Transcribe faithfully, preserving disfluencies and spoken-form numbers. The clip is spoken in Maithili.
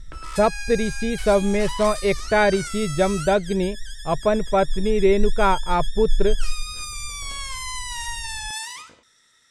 सप्तऋषि सबमे सँ एकटा ऋषि जमदग्नि अपन पत्नी रेणुका आ पुत्र